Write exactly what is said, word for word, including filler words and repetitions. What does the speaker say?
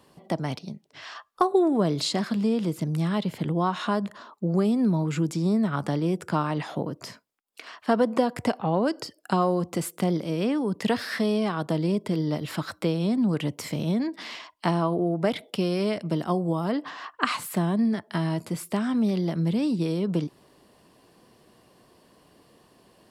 التمارين. أول شغلة لازم يعرف الواحد وين موجودين عضلات قاع الحوض، فبدك تقعد أو تستلقي وترخي عضلات الفخذين والردفين، وبركي بالأول أحسن تستعمل مراية بال